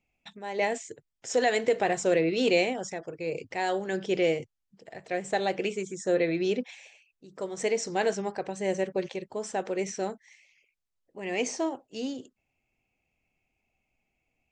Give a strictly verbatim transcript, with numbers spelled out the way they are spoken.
Malas solamente para sobrevivir, ¿eh? O sea, porque cada uno quiere atravesar la crisis y sobrevivir, y como seres humanos somos capaces de hacer cualquier cosa por eso. Bueno, eso y